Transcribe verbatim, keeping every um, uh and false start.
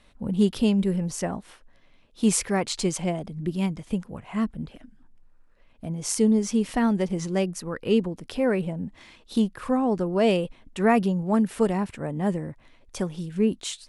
When he came to himself, he scratched his head and began to think what happened him. And as soon as he found that his legs were able to carry him, he crawled away, dragging one foot after another, till he reached